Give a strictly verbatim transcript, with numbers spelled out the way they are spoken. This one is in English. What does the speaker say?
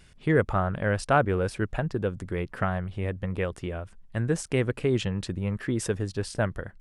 Hereupon Aristobulus repented of the great crime he had been guilty of, and this gave occasion to the increase of his distemper.